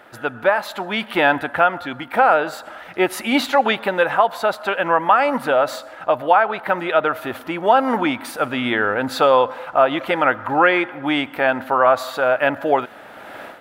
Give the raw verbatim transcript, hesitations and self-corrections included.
the best weekend to come to because it's Easter weekend that helps us to and reminds us of why we come the other fifty-one weeks of the year. And so uh, you came on a great weekend for us uh, and for